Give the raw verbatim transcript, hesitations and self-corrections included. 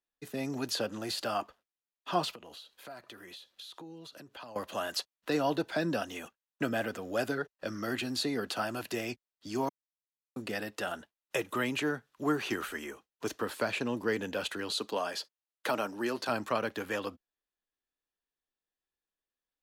everything would suddenly stop. Hospitals, factories, schools, and power plants, they all depend on you. No matter the weather, emergency, or time of day, you're going to get it done. At Grainger, we're here for you with professional-grade industrial supplies. Count on real-time product availability.